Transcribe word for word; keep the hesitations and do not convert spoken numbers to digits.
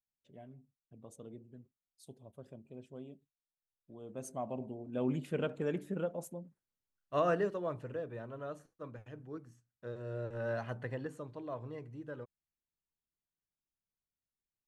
يعني بحب أصالة جدا، صوتها فخم كده شوية. وبسمع برضو لو ليك في الراب كده، ليك في الراب أصلا. اه ليه طبعا في الراب، يعني انا اصلا بحب ويجز. آه حتى كان لسه مطلع اغنيه جديده.